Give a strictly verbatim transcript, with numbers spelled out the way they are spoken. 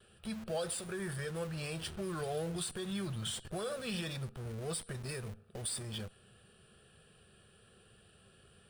que pode sobreviver no ambiente por longos períodos. Quando ingerido por um hospedeiro, ou seja,